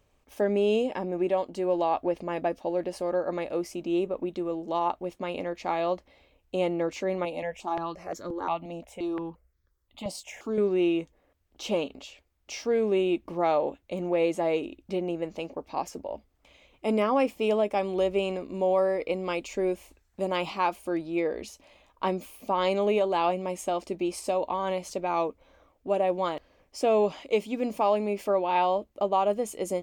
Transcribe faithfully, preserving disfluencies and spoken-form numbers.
For me, I mean, we don't do a lot with my bipolar disorder or my O C D, but we do a lot with my inner child, and nurturing my inner child has allowed me to just truly change, truly grow in ways I didn't even think were possible. And now I feel like I'm living more in my truth than I have for years. I'm finally allowing myself to be so honest about what I want. So if you've been following me for a while, a lot of this isn't